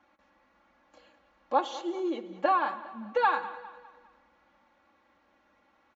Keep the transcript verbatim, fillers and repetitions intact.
пошли да да